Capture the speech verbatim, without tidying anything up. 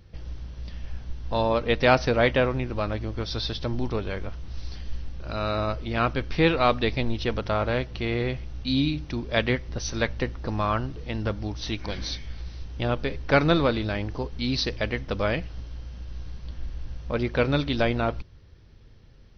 और एहतियात से राइट एरो नहीं दबाना क्योंकि उससे सिस्टम बूट हो जाएगा। यहाँ पे फिर आप देखें नीचे बता रहा है कि E to edit the selected command in the boot sequence। यहाँ पे कर्नल वाली लाइन को E से एडिट दबाएं और ये कर्नल की लाइन आप